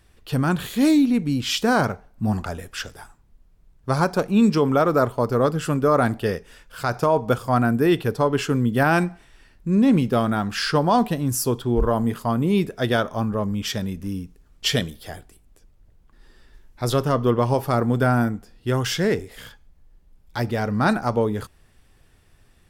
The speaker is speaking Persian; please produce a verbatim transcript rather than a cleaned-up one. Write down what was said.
که من خیلی بیشتر منقلب شدم. و حتی این جمله رو در خاطراتشون دارن که خطاب به خواننده کتابشون میگن نمیدانم شما که این سطور را میخوانید اگر آن را میشنیدید چه میکردید. حضرت عبدالبها فرمودند یا شیخ، اگر من عبای